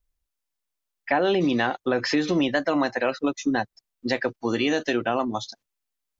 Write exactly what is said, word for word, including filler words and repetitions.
Cal eliminar l'excés d'humitat del material seleccionat, ja que podria deteriorar la mostra.